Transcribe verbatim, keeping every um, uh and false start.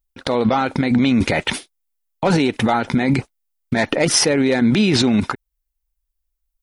által vált meg minket. Azért vált meg, mert egyszerűen bízunk